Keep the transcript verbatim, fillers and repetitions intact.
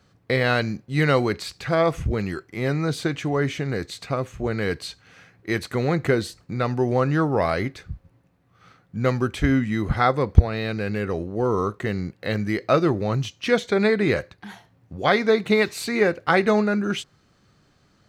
And, you know, it's tough when you're in the situation. It's tough when it's, it's going because, number one, you're right. Number two, you have a plan and it'll work. And, and the other one's just an idiot. Why they can't see it, I don't understand.